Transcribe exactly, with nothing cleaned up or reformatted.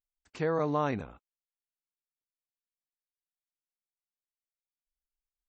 Carolina.